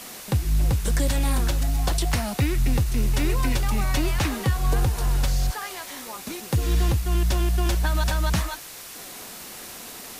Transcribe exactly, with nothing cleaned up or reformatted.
Look at her now, what's your problem?